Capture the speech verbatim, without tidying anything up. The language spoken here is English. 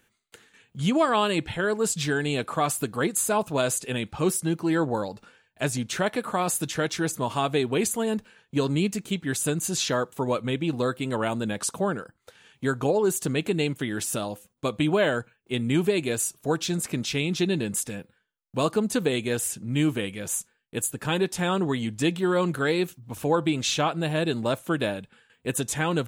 You are on a perilous journey across the Great Southwest in a post-nuclear world. As you trek across the treacherous Mojave wasteland, you'll need to keep your senses sharp for what may be lurking around the next corner. Your goal is to make a name for yourself, but beware, in New Vegas, fortunes can change in an instant. Welcome to Vegas, New Vegas. It's the kind of town where you dig your own grave before being shot in the head and left for dead. It's a town of